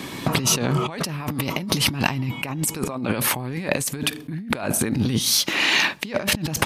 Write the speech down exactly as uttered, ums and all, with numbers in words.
Heute haben wir endlich mal eine ganz besondere Folge. Es wird übersinnlich. Wir öffnen das